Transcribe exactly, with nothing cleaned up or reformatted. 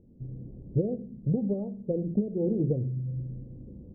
Ve bu bağ kendisine doğru uzamış.